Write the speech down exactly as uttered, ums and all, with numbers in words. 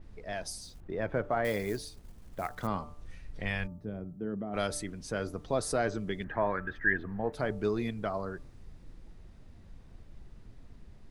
S, the F F I As dot com. And uh, They're About Us even says the plus size and big and tall industry is a multi-billion dollar